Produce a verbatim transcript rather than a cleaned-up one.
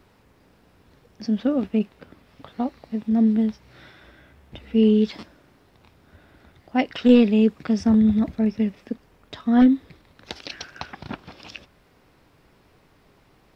some sort of big clock with numbers to read quite clearly because I'm not very good with the time.